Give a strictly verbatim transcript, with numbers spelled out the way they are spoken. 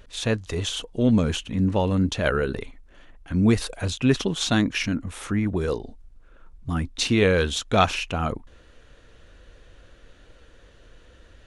said this almost involuntarily, and with as little sanction of free will. My tears gushed out.